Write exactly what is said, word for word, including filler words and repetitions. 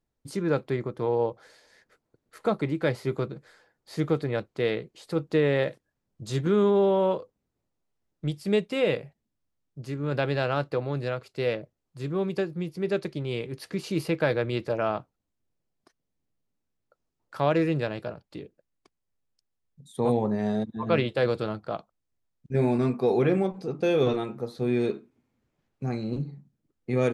一部だということをふ深く理解すること、することによって、人って自分を見つめて、自分はダメだなって思うんじゃなくて、自分を見た、見つめたときに美しい世界が見えたら変われるんじゃないかなっていう。わ、そうね。わかる言いたいことなんか。でもなんか俺も例えばなんかそういう、何いわゆる